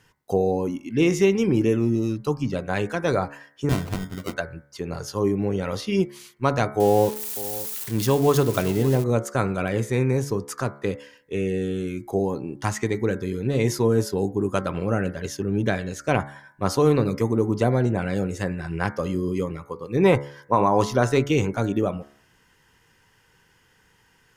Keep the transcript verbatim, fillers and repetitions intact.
こう冷静に見れる時じゃない方が避難したっていうのはそういうもんやろし、またこう消防署とかに連絡がつかんから エスエヌエス を使って、えー、こう助けてくれというね エスオーエス を送る方もおられたりするみたいですから、まあ、そういうのの極力邪魔にならないようにせんなんなというようなことでね、まあまあお知らせけえへん限りはもう